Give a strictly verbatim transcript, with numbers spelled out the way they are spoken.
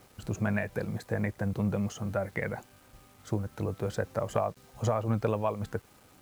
valmistusmenetelmistä ja niiden tuntemus on tärkeää suunnittelutyössä, että osaa, osaa suunnitella valmistetta